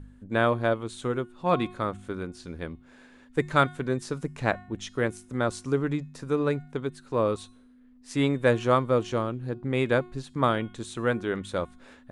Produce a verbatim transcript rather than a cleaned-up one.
now have a sort of haughty confidence in him, the confidence of the cat which grants the mouse liberty to the length of its claws. Seeing that Jean Valjean had made up his mind to surrender himself,